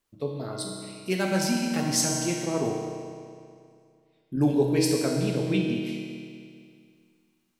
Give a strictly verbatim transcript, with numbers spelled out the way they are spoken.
Tommaso e la Basilica di San Pietro a Roma. Lungo questo cammino, quindi,